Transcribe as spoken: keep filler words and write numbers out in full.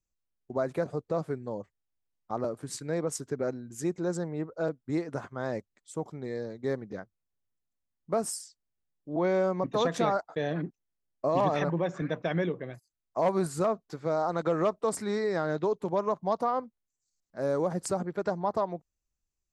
وبعد كده تحطها في النار على في الصينية، بس تبقى الزيت لازم يبقى بيقدح معاك سخن جامد يعني. بس وما انت بتقعدش ع... شكلك آه، مش اه انا بتحبه بس انت بتعمله كمان. اه بالظبط. فانا جربت اصلي يعني، دقته بره في مطعم، آه واحد صاحبي فتح مطعم